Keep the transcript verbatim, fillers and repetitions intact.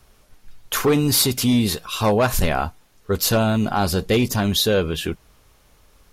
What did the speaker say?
Twin Cities Hiawatha return as a daytime service route.